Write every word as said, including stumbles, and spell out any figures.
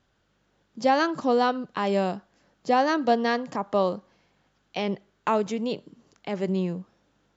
Jalan Kolam Ayer Jalan Benaan Kapal and Aljunied Avenue